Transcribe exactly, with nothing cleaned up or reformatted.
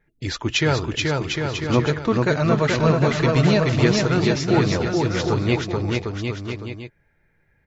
И скучала, скучала, скучала. Но как только она вошла в мой кабинет, я сразу понял, что некто, некто, некто, некто.